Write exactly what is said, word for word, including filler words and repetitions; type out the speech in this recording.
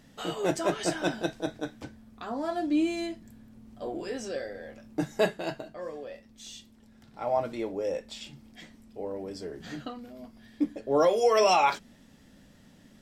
Oh, Dasha! I want to be a wizard. Or a witch. I want to be a witch. Or a wizard. I don't know. Or a warlock.